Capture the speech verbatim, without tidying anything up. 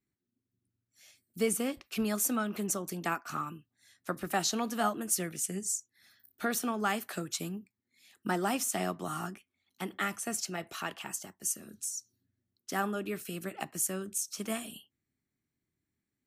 Visit Camille Simone Consulting dot com for professional development services, personal life coaching, my lifestyle blog, and access to my podcast episodes. Download your favorite episodes today.